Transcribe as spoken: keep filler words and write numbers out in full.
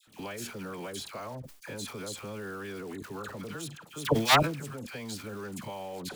life and their lifestyle. And so that's another area that we can work on. But there's, there's a lot of different things that are involved